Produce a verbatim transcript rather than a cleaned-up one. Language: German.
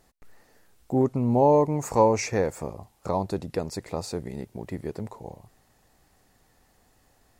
Guten Morgen, Frau Schäfer, raunte die ganze Klasse wenig motiviert im Chor.